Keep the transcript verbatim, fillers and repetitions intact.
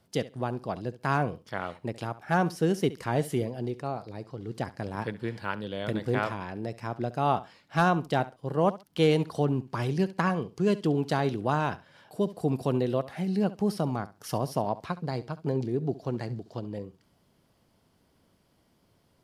เจ็ดวันก่อนเลือกตั้งนะครับห้ามซื้อสิทธิ์ขายเสียงอันนี้ก็หลายคนรู้จักกันละเป็นพื้นฐานอยู่แล้วเป็นพื้นฐานนะครับแล้วก็ห้ามจัดรถเกณฑ์คนไปเลือกตั้งเพื่อจูงใจหรือว่าควบคุมคนในรถให้เลือกผู้สมัครสสพรรคใดพรรคหนึ่งหรือบุคคลใดบุคคลหนึ่ง